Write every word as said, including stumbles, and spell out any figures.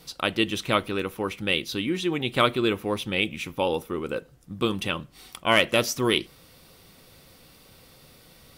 I did just calculate a forced mate. So usually when you calculate a forced mate, you should follow through with it. Boomtown. All right, that's three.